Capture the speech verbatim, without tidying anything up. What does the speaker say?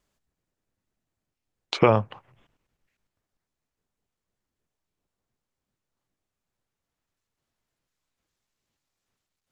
فاهم.